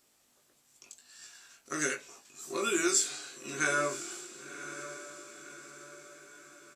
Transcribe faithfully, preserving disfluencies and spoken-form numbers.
Okay, what it is, you have